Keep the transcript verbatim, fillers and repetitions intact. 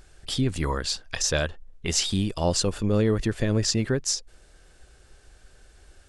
"Key of yours," I said. "Is he also familiar with your family secrets?"